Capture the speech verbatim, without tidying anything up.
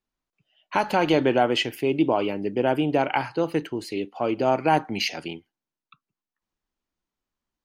حتی اگر به روش فعلی به آینده برویم در اهداف توسعه پایدار رد میشویم.